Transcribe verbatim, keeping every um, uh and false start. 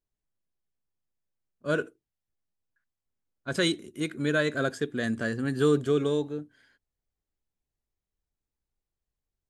और अच्छा, ये- एक मेरा एक अलग से प्लान था इसमें, जो जो लोग